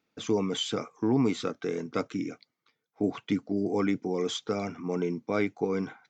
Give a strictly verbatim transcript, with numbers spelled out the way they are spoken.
Suomessa lumisateen takia huhtikuu oli puolestaan monin paikoin